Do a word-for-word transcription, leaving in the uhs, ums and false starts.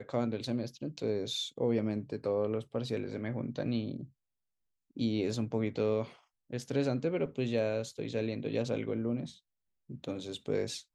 acabando el semestre, entonces obviamente todos los parciales se me juntan y, y es un poquito estresante, pero pues ya estoy saliendo, ya salgo el lunes, entonces pues